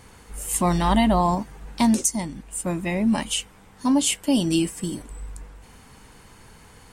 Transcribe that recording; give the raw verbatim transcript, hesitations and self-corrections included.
For not at all, and ten for very much. How much pain do you feel?